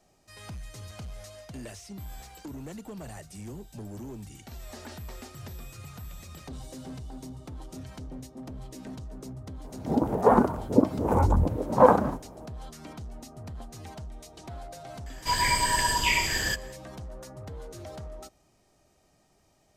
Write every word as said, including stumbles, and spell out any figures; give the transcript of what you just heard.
La Sim urunani kwa maradiyo mu Burundi.